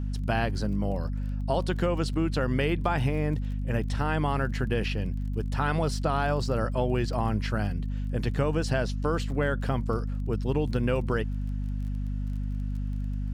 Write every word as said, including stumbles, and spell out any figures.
bags, and more. Alta-Covas boots are made by hand in a time-honored tradition with timeless styles that are always on trend. And Tecovas has first wear comfort with little to no break.